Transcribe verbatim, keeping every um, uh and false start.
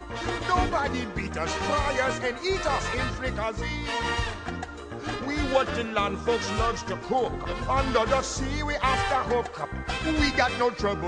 Nobody beat us, fry us, and eat us in fricassee. We working land folks loves to cook. Under the sea we have to hook. We got no trouble.